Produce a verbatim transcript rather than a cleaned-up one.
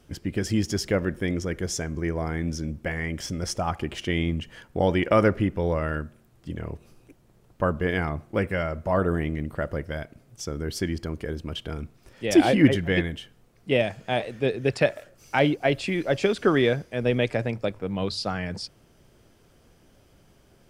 It's because he's discovered things like assembly lines and banks and the stock exchange, while the other people are, you know, barb- you know like uh, bartering and crap like that. So their cities don't get as much done. Yeah, it's a huge I, I, advantage. It, yeah, uh, the the te- I I choose I chose Korea, and they make I think like the most science.